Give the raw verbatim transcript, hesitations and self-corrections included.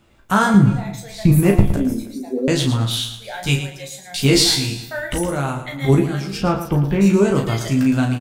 Αν συνέβη οι ιδέες μας και η σχέση τώρα μπορεί να ζούσα τον τέλειο έρωτα στην ιδανική